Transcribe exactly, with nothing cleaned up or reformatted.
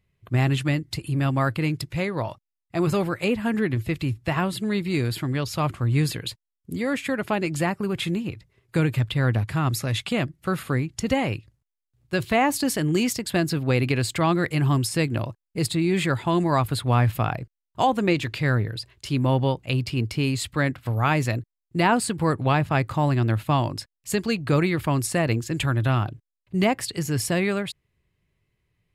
management to email marketing to payroll. And with over eight hundred fifty thousand reviews from real software users, you're sure to find exactly what you need. Go to Capterra.com slash Kim for free today. The fastest and least expensive way to get a stronger in-home signal is to use your home or office Wi-Fi. All the major carriers, T-Mobile, A T and T, Sprint, Verizon, now support Wi-Fi calling on their phones. Simply go to your phone settings and turn it on. Next is the cellular